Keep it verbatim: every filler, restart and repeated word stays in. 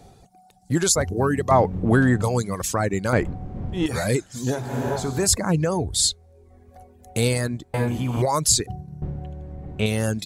You're just like worried about where you're going on a Friday night, yeah. right? Yeah. So this guy knows, and and he wants it, and